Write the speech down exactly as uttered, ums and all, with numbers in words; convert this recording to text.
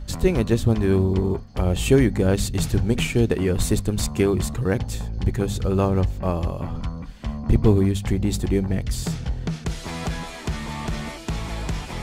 First thing I just want to uh, show you guys is to make sure that your system scale is correct, because a lot of uh, people who use three D Studio Max